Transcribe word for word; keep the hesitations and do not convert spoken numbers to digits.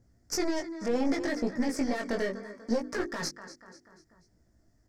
അച്ഛന് വേണ്ടത്ര ഫിറ്റ്നസ് ഇല്ലാത്തത് എത്ര കഷ്ടം.